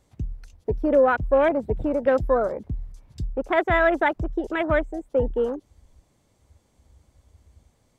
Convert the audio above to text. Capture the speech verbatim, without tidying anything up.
The cue to walk forward is the cue to go forward. Because I always like to keep my horses thinking,